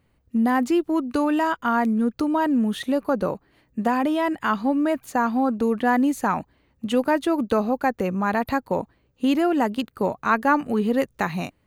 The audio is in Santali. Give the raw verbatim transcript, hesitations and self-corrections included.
ᱱᱟᱡᱤᱵᱽᱼᱩᱫᱽᱼᱫᱳᱣᱞᱟ ᱟᱨ ᱧᱩᱛᱩᱢᱟᱱ ᱢᱩᱥᱞᱟᱹ ᱠᱚᱫᱚ ᱫᱟᱲᱮᱭᱟᱱ ᱟᱦᱚᱢᱢᱮᱫᱽ ᱥᱟᱦᱚ ᱫᱩᱨᱨᱟᱱᱤ ᱥᱟᱣ ᱡᱳᱜᱟᱡᱳᱜᱽ ᱫᱚᱦᱚ ᱠᱟᱛᱮ ᱢᱟᱨᱟᱴᱷᱟ ᱠᱚ ᱦᱤᱨᱟᱹᱣ ᱞᱟᱹᱜᱤᱫ ᱠᱚ ᱟᱜᱟᱢ ᱩᱭᱦᱟᱹᱨᱮᱫ ᱛᱟᱦᱮᱸ ᱾